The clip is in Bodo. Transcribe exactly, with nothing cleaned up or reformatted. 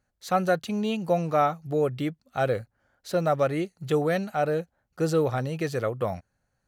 सानजाथिंनि गंगा ब-द्वीप आरो सोनाबारि जौयेन आरो गोजौ हानि गेजेराव दं।